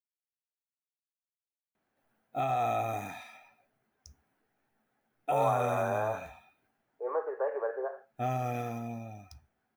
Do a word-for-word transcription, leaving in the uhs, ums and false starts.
Ah. Uh, oh, uh, gimana ceritanya gimana sih Kak? Uh,